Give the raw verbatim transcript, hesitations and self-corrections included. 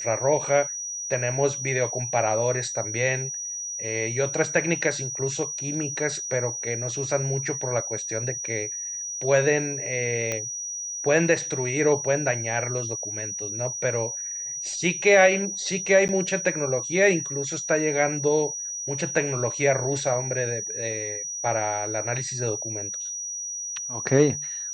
infrarroja, tenemos videocomparadores también, eh, y otras técnicas incluso químicas, pero que no se usan mucho por la cuestión de que pueden, eh, pueden destruir o pueden dañar los documentos, ¿no? Pero sí que hay, sí que hay mucha tecnología, incluso está llegando mucha tecnología rusa, hombre, de, de- para el análisis de documentos. Ok.